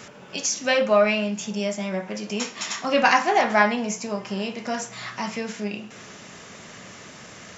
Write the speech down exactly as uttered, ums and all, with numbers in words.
it's very boring and tedious and repetitive. Okay, but I feel like running is still okay because I feel free.